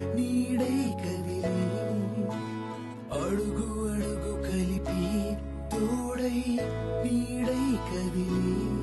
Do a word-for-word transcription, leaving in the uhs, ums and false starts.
నీడై కదిలి అడుగు అడుగు కలిపి తోడై నీడై కదిలి